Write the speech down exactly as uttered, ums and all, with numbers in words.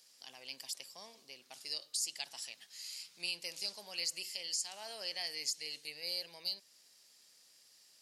Ana Belén Castejón, del partido Sí Cartagena. Mi intención, como les dije el sábado, era desde el primer momento